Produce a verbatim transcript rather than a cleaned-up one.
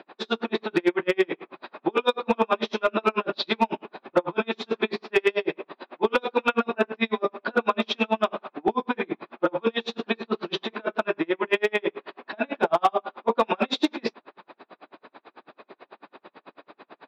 యేసుక్రీస్తు దేవుడే. భూలోకములో మనుషులందరూ నా జీవం ప్రభువు యేసుక్రీస్తే. భూలోకములో ప్రతి ఒక్కరు మనుషులు ఉన్న ఊపిరి ప్రభువు యేసుక్రీస్తు సృష్టికర్తన దేవుడే. కనుక ఒక మనిషికి